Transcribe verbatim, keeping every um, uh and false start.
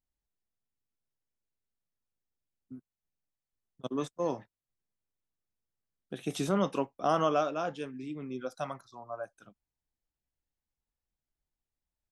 Non lo so, perché ci sono troppe... Ah no, la, la Gem, sì, quindi in realtà manca solo una lettera.